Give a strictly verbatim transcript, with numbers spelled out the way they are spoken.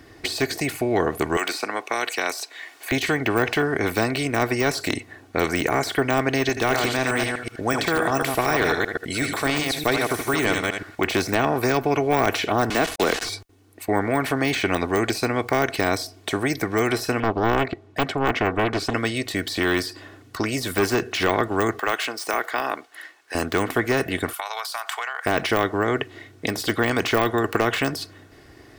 sixty-four of the Road to Cinema podcast, featuring director Evgeny Navieski of the Oscar-nominated documentary Winter on Fire, Ukraine's Fight for Freedom, which is now available to watch on Netflix. For more information on the Road to Cinema podcast, to read the Road to Cinema blog, and to watch our Road to Cinema YouTube series, please visit jog road productions dot com. And don't forget, you can follow us on Twitter at jog road, Instagram at jog road productions,